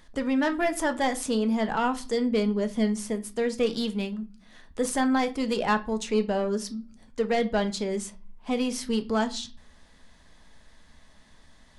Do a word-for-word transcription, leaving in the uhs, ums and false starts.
The remembrance of that scene had often been with him since Thursday evening. The sunlight through the apple tree boughs, the red bunches, Hetty's sweet blush.